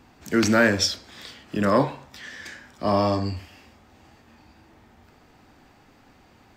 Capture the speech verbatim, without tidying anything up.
it was nice, you know? Um,